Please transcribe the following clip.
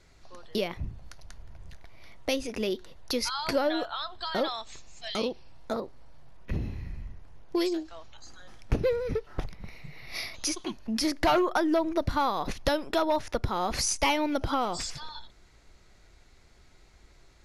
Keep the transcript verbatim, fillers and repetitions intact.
recording. Yeah. Basically, just oh, go. No, I'm going oh, off fully. Oh, oh. Wee. just, just go along the path. Don't go off the path. Stay on the path. Stop.